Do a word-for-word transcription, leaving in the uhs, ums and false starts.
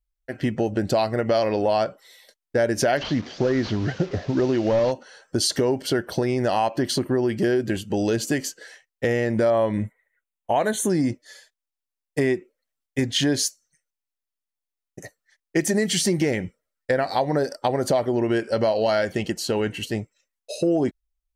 people have been talking about it a lot, that it's actually plays re really well. The scopes are clean. The optics look really good. There's ballistics. And um, honestly, it it just, it's an interesting game. And I want to I want to talk a little bit about why I think it's so interesting. Holy